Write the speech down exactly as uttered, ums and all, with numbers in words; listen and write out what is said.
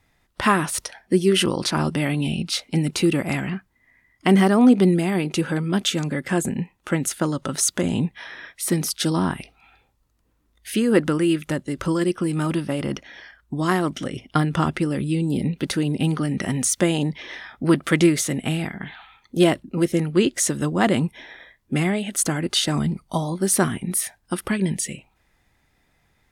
past the usual childbearing age in the Tudor era, and had only been married to her much younger cousin, Prince Philip of Spain, since July. Few had believed that the politically motivated, wildly unpopular union between England and Spain would produce an heir. Yet, within weeks of the wedding, Mary had started showing all the signs of pregnancy.